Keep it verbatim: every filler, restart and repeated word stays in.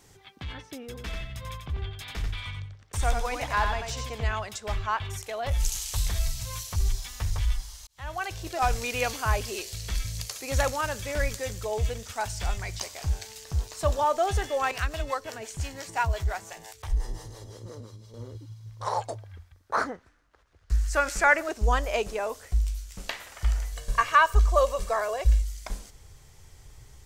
I see you. So I'm going to add my chicken now into a hot skillet. And I want to keep it on medium-high heat because I want a very good golden crust on my chicken. So while those are going, I'm going to work on my Caesar salad dressing. So I'm starting with one egg yolk, a half a clove of garlic,